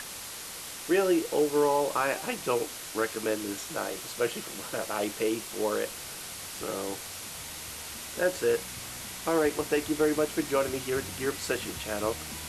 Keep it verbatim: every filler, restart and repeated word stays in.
Really, overall, I, I don't recommend this knife, especially for what I paid for it. So, that's it. Alright, well, thank you very much for joining me here at the Gear Obsession channel.